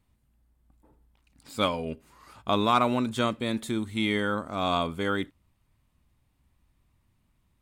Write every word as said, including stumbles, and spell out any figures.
So a lot I want to jump into here. Uh, very